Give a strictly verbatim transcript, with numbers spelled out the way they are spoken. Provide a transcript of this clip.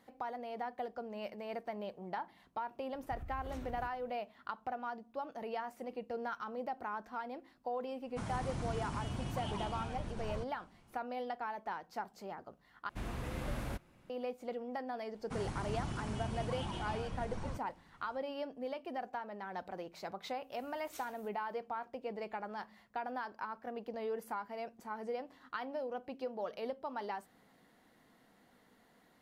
പല നേതാക്കൾക്കും നേരെ തന്നെ ഉണ്ട്. പാർട്ടിയിലും സർക്കാരിലും പിണറായിയുടെ അപ്രമാദിത്വം, റിയാസിന് കിട്ടുന്ന അമിത പ്രാധാന്യം, കോടിയേക്ക് കിട്ടാതെ പോയ അർഹിച്ച വിടവാങ്ങൽ ഇവയെല്ലാം സമ്മേളന കാലത്ത് ചർച്ചയാകും. യിലെ ചിലരുണ്ടെന്ന നേതൃത്വത്തിൽ അറിയാം. അൻവറിനെതിരെ കടുപ്പിച്ചാൽ അവരെയും നിലയ്ക്ക് നിർത്താമെന്നാണ് പ്രതീക്ഷ. പക്ഷേ എം എൽ എ സ്ഥാനം വിടാതെ പാർട്ടിക്കെതിരെ കടന്ന് കടന്ന് ആക്രമിക്കുന്ന ഈ ഒരു സാഹചര്യം സാഹചര്യം അൻവർ ഉറപ്പിക്കുമ്പോൾ എളുപ്പമല്ല.